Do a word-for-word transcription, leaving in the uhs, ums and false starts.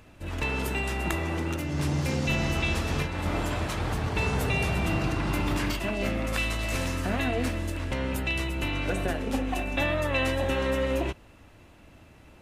Hi. What's that?